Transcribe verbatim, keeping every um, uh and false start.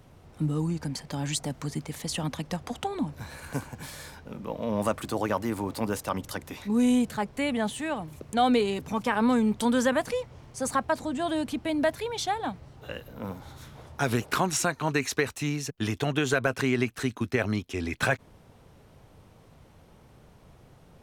Bah oui, comme ça t'auras juste à poser tes fesses sur un tracteur pour tondre. Bon, on va plutôt regarder vos tondeuses thermiques tractées. Oui, tractées, bien sûr. Non, mais prends carrément une tondeuse à batterie. Ça sera pas trop dur de clipper une batterie, Michel? euh, euh... Avec trente-cinq ans d'expertise, les tondeuses à batterie électrique ou thermique et les tracteurs